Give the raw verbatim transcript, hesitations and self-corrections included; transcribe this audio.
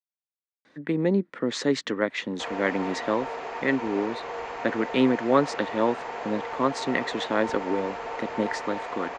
There'd be many precise directions regarding his health and rules that would aim at once at health and that constant exercise of will that makes life good.